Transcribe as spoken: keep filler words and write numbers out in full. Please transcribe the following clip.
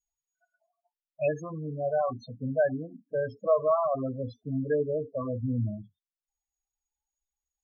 És un mineral secundari que es troba a les escombreres de les mines.